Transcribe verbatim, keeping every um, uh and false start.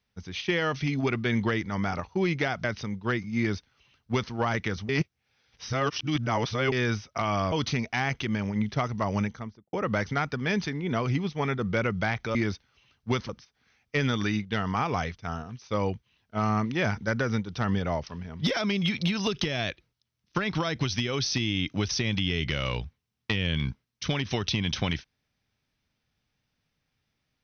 As a sheriff, he would have been great no matter who he got. Had some great years with Reich as well. His uh, coaching acumen when you talk about when it comes to quarterbacks, not to mention, you know, he was one of the better backup years with us in the league during my lifetime. So, um, yeah, that doesn't deter me at all from him. Yeah, I mean, you, you look at Frank Reich was the O C with San Diego in twenty fourteen and twenty fifteen.